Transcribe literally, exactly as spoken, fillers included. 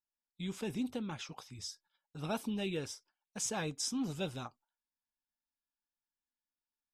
Yufa din tameɛcuqt-is, dɣa tenna-as: A Saɛid, tessneḍ baba?